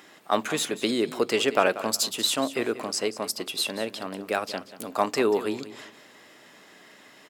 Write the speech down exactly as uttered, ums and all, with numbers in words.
En plus, le pays est protégé par la Constitution et le Conseil constitutionnel qui en est le gardien. Donc en théorie,